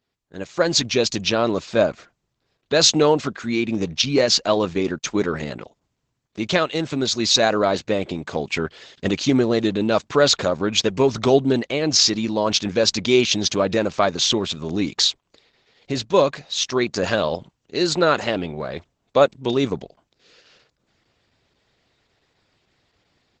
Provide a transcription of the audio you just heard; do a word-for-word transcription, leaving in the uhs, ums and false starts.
and a friend suggested John Lefebvre, best known for creating the G S Elevator Twitter handle. The account infamously satirized banking culture and accumulated enough press coverage that both Goldman and Citi launched investigations to identify the source of the leaks. His book, Straight to Hell, is not Hemingway, but believable.